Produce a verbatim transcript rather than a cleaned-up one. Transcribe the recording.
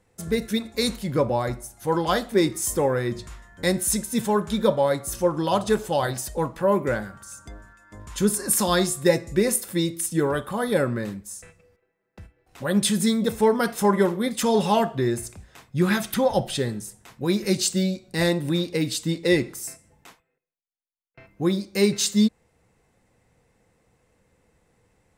between eight gigabytes for lightweight storage and sixty-four gigabytes for larger files or programs. Choose a size that best fits your requirements. When choosing the format for your virtual hard disk, you have two options, V H D and V H D X. V H D